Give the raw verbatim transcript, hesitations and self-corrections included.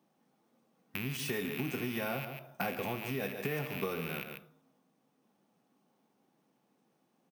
Michel Boudria a grandi à Terrebonne.